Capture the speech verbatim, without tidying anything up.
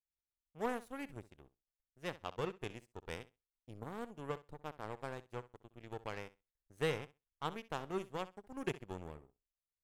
মই আচৰিত হৈছিলোঁ যে হাবল টেলিস্কোপে ইমান দূৰত থকা তাৰকাৰাজ্যৰ ফটো তুলিব পাৰে যে আমি তালৈ যোৱাৰ সপোনো দেখিব নোৱাৰোঁ।